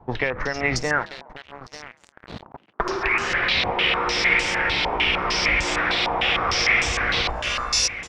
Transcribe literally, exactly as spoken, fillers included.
Just gotta trim these down.